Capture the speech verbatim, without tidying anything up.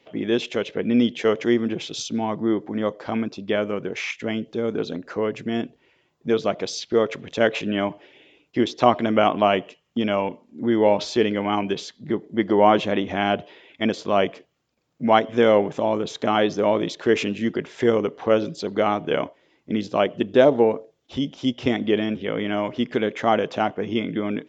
be this church, but any church or even just a small group, when you're coming together, there's strength there, there's encouragement, there's like a spiritual protection. You know, he was talking about like, you know, we were all sitting around this big garage that he had, and it's like right there with all this guys there, all these Christians, you could feel the presence of God there. And he's like, the devil, he he can't get in here, you know. He could have tried to attack, but he ain't doing